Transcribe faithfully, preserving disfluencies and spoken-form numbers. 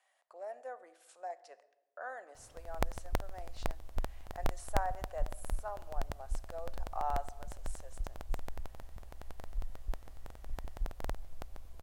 Glenda reflected earnestly on this information and decided that someone must go to Ozma's assistance.